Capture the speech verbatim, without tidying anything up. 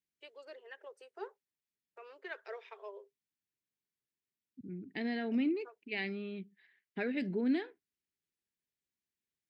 في جزر هناك لطيفة، فممكن ابقى اروحها اه. م، انا لو منك طب يعني هروح الجونة.